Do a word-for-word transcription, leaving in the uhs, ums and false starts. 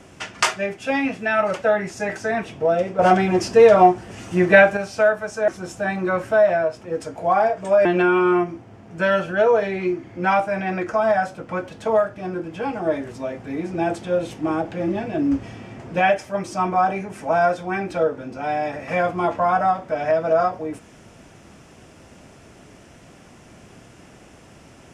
They've changed now to a thirty-six inch blade, but I mean, it's still, you've got this surface area, this thing go fast. It's a quiet blade, and um, there's really nothing in the class to put the torque into the generators like these, and that's just my opinion, and that's from somebody who flies wind turbines. I have my product, I have it up, we've